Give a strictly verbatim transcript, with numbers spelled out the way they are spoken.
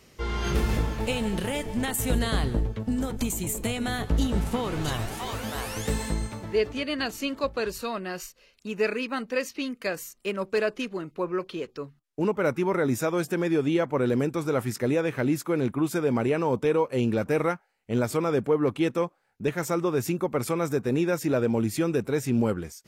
En Red Nacional, Notisistema informa. Detienen a cinco personas y derriban tres fincas en operativo en Pueblo Quieto. Un operativo realizado este mediodía por elementos de la Fiscalía de Jalisco en el cruce de Mariano Otero e Inglaterra, en la zona de Pueblo Quieto, deja saldo de cinco personas detenidas y la demolición de tres inmuebles.